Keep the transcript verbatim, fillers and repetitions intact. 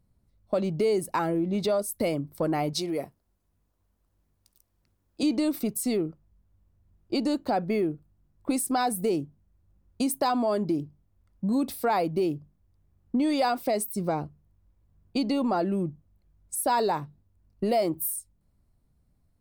holidays and religious terms for Nigeria. Eid-el-Fitr, Eid-el-Kabir, Christmas Day, Easter Monday, Good Friday, New Yam Festival, Eid-el-Maulud, Salah, Lent.